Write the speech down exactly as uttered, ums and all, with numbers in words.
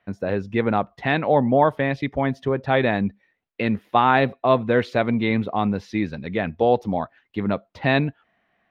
that has given up ten or more fantasy points to a tight end in five of their seven games on the season. Again, Baltimore giving up ten